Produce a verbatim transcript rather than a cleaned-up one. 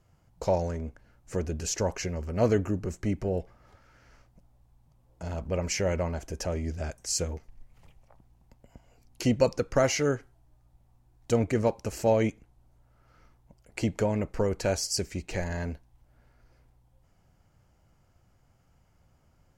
calling for the destruction of another group of people. Uh, but I'm sure I don't have to tell you that. So keep up the pressure. Don't give up the fight. Keep going to protests if you can.